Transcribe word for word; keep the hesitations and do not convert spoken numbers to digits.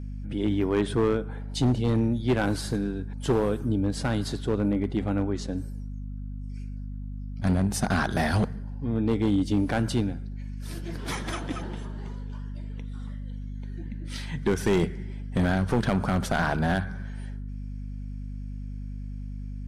别以为说今天依然是做你们上一次做的那个地方的卫生。อันนั้นสะอาดแล้ว嗯，那个已经干净了。ดูสิเห็นไหมพวกทำความสะอาดนะ